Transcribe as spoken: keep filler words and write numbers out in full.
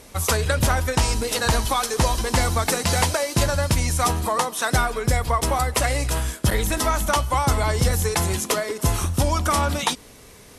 Straight them try to lead me in and them folly, but me never take them bait. In them piece of corruption I will never partake. Praising Rastafari, yes it is great. Fool call me